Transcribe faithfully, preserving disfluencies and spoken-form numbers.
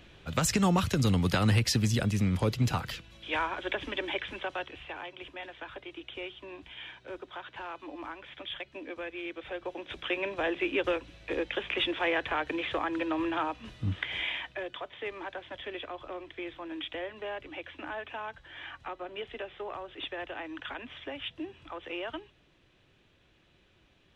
Was genau macht denn so eine moderne Hexe wie Sie an diesem heutigen Tag? Ja, also das mit dem Hexensabbat ist ja eigentlich mehr eine Sache, die die Kirchen äh, gebracht haben, um Angst und Schrecken über die Bevölkerung zu bringen, weil sie ihre äh, christlichen Feiertage nicht so angenommen haben. Mhm. Äh, trotzdem hat das natürlich auch irgendwie so einen Stellenwert im Hexenalltag. Aber mir sieht das so aus, ich werde einen Kranz flechten aus Ähren.